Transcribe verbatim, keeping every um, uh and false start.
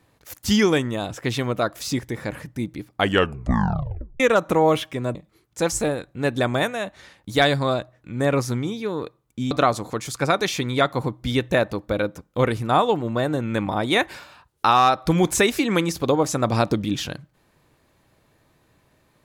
втілення, скажімо так, всіх тих архетипів. А якби? Іра трошки. Це все не для мене, я його не розумію. І одразу хочу сказати, що ніякого пієтету перед оригіналом у мене немає. А тому цей фільм мені сподобався набагато більше.